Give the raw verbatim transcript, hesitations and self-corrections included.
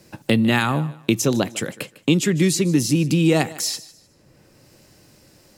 And now, it's electric. Introducing the Z D X.